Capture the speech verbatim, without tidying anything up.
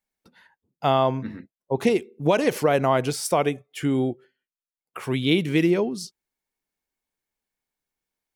Um, mm-hmm. Okay, what if right now I just started to create videos